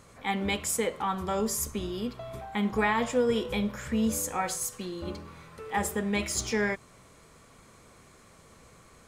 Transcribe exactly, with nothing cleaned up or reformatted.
and mix it on low speed and gradually increase our speed as the mixture